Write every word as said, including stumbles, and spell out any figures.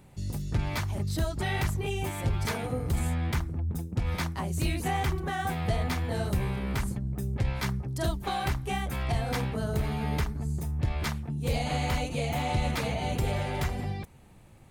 Head, shoulders, knees and toes, eyes, ears and mouth and nose. Don't forget elbows. Yeah, yeah, yeah, yeah.